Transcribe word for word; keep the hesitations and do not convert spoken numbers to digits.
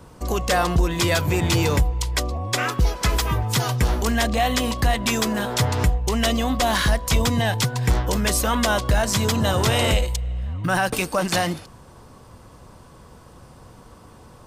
kutambulia vilio. Una gali kadi una, una nyumba hati una, umesoma kazi una we, mahake kwanza